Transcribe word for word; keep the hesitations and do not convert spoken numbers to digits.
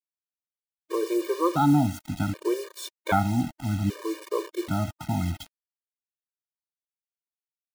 Roedd hi'n cyfnod anodd gyda'r pwynt garw oedd yn bwyllog gyda'r coed.